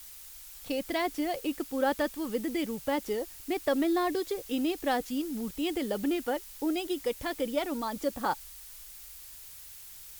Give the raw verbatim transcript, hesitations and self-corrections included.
खेतरै च इक पुरातत्वविद दे रूपै च, में तमिलनाडु च इ'नें प्राचीन मूर्तियें दे लब्भने पर उ'नें गी कट्ठा करियै रोमांचत हा।